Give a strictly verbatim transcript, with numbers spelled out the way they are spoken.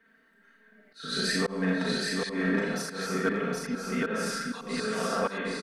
Sucesivamente, sucesivamente, las casillas, las casillas, y se